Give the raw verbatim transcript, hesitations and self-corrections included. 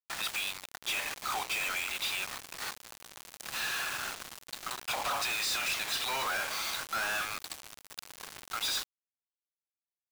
has been code-generated here. Pop back to Social Explorer. Um, I'm just